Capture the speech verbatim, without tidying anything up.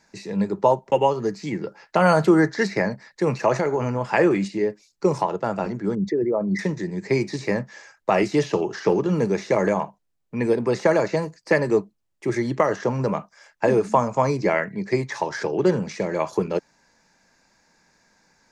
那个包包包子的剂子。当然了，就是之前这种调馅的过程中，还有一些更好的办法。你比如你这个地方，你甚至你可以之前把一些熟熟的那个馅料，那个不馅料先在那个就是一半生的嘛，还有放放一点儿，你可以炒熟的那种馅料混到。